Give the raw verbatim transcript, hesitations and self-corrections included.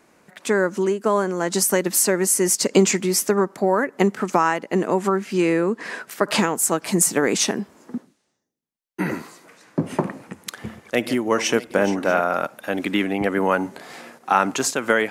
Director of Legal and Legislative Services to introduce the report and provide an overview for Council consideration. Thank you, Worship, and uh, and good evening, everyone. Um, just a very